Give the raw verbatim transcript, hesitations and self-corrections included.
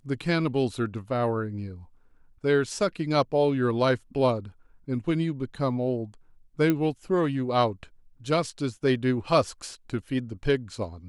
The cannibals are devouring you. They are sucking up all your lifeblood, and when you become old, they will throw you out, just as they do husks to feed the pigs on.